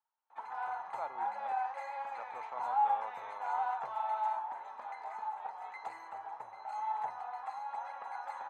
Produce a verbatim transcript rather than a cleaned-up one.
paru innych zaproszono do, do